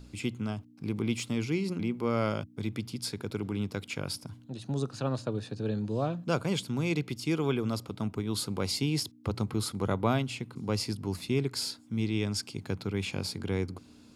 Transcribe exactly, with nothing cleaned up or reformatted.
исключительно либо личная жизнь, либо репетиции, которые были не так часто. То есть музыка все равно с тобой все это время была? Да, конечно, мы репетировали, у нас потом появился басист, потом появился барабанщик, басист был Феликс Миренский, который сейчас играет